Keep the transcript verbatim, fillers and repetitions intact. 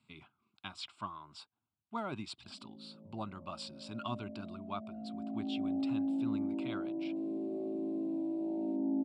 asked Franz. "Where are these pistols, blunderbusses, and other deadly weapons with which you intend filling the carriage?"